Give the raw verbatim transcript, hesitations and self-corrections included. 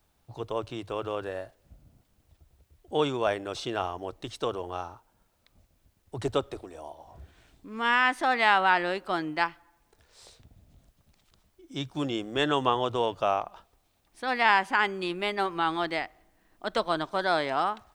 おことを聞いとどでお祝いの品を持ってきとるが受け取ってくれよ。まあそりゃ悪いこんだ。幾人目の孫どうか。そりゃ三人目の孫で男の子どうよ。